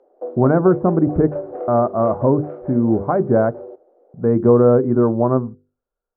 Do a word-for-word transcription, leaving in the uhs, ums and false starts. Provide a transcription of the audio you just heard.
whenever somebody picks uh, a host to hijack, they go to either one of